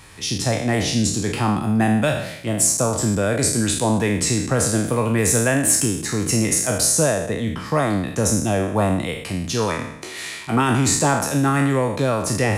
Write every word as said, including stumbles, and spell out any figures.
It should take nations to become a member. Jens Stoltenberg has been responding to President Volodymyr Zelensky, tweeting it's absurd that Ukraine doesn't know when it can join. A man who stabbed a nine-year-old girl to death